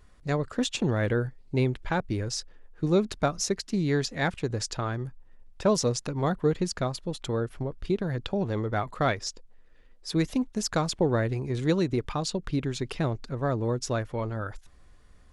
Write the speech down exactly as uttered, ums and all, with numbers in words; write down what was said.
Now a Christian writer named Papias, who lived about sixty years after this time, tells us that Mark wrote his gospel story from what Peter had told him about Christ. So we think this gospel writing is really the Apostle Peter's account of our Lord's life on earth.